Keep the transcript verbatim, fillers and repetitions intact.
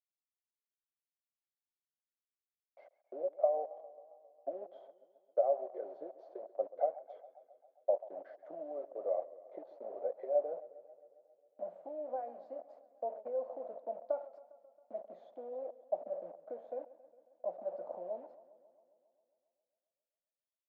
Und auch gut, da wo ihr sitzt, in Kontakt auf dem Stoel oder Kissen oder Erde. Maar voor waar je zit, ook heel goed het contact met je stoel of met een kussen of met de grond.